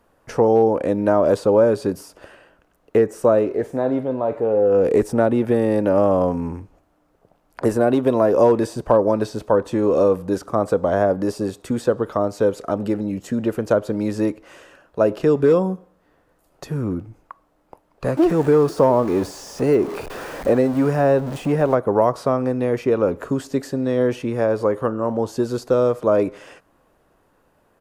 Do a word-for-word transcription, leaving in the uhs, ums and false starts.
Troll and now S O S, it's it's like it's not even like a it's not even um it's not even like, oh, this is part one, this is part two of this concept I have. This is two separate concepts. I'm giving you two different types of music. Like Kill Bill, dude, that Kill Bill song is sick. And then you had, she had like a rock song in there. She had like acoustics in there. She has like her normal S Z A stuff. Like,